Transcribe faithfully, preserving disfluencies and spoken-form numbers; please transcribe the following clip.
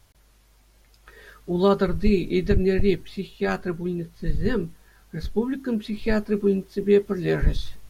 Улатӑрти Этернери психиатри пульницисем республикӑн психиатри пульниципе пӗрлешӗҫ.